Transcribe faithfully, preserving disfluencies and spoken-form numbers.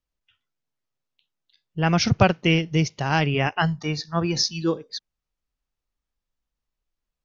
La mayor parte de esta área antes no había sido explorada.